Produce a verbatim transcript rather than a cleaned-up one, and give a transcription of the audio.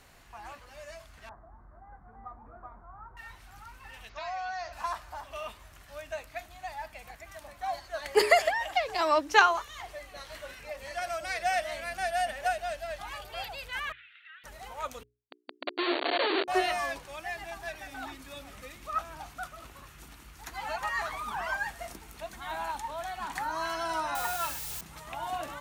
Nhà Mộc Châu ạ.